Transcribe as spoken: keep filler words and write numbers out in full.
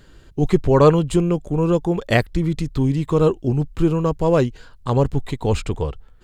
ওকে পড়ানোর জন্য কোনোরকম অ্যাক্টিভিটি তৈরি করার অনুপ্রেরণা পাওয়াই আমার পক্ষে কষ্টকর।